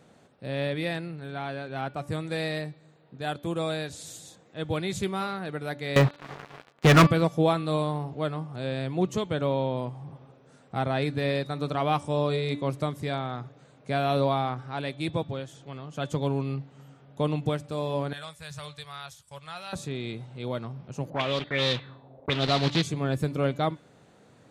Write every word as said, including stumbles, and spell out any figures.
Eh, bien, la, la adaptación de, de Arturo es, es buenísima. Es verdad que, que no empezó jugando bueno eh, mucho, pero a raíz de tanto trabajo y constancia que ha dado a, al equipo, pues bueno, se ha hecho con un, con un puesto en el once esas últimas jornadas y, y bueno, es un jugador que, que nos da muchísimo en el centro del campo.